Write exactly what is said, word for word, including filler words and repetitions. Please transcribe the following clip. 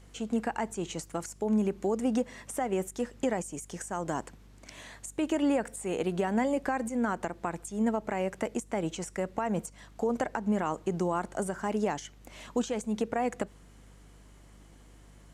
защитника Отечества вспомнили подвиги советских и российских солдат. Спикер лекции – региональный координатор партийного проекта «Историческая память» контр-адмирал Эдуард Захарьяш. Участники проекта